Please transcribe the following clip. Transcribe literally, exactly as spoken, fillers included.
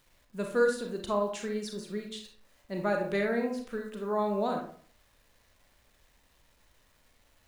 The first of the tall trees was reached, and by the bearings proved the wrong one.